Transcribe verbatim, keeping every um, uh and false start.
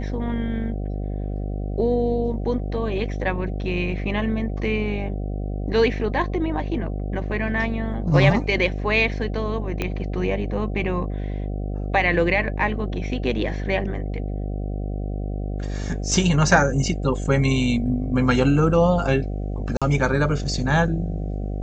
es un, un punto extra porque finalmente lo disfrutaste, me imagino. No fueron años, Ajá. obviamente de esfuerzo y todo, porque tienes que estudiar y todo, pero para lograr algo que sí querías realmente. Sí, no, o sea, insisto, fue mi, mi mayor logro haber completado mi carrera profesional